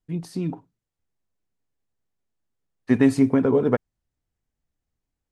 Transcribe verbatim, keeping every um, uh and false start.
vinte e cinco. Se tem cinquenta agora, ele vai.